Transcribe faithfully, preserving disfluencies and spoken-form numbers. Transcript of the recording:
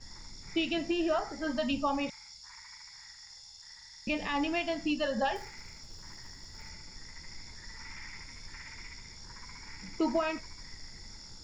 So you can see here, this is the deformation. You can animate and see the result. two point